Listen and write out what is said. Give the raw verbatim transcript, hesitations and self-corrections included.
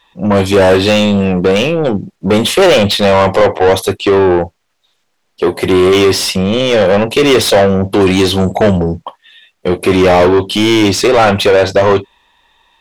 uma viagem bem, bem diferente, né? Uma proposta que eu, que eu criei, assim, eu não queria só um turismo comum. Eu queria algo que, sei lá, me tirasse da